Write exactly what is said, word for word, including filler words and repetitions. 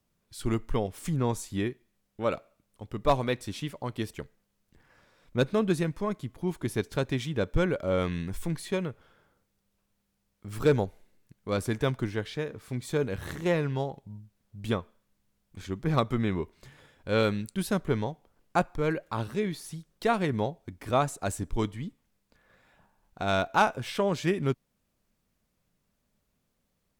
sur le plan financier, voilà, on ne peut pas remettre ces chiffres en question. Maintenant, deuxième point qui prouve que cette stratégie d'Apple euh, fonctionne vraiment. Voilà, c'est le terme que je cherchais, fonctionne réellement bien. Je perds un peu mes mots. Euh, tout simplement, Apple a réussi carrément, grâce à ses produits, euh, à changer notre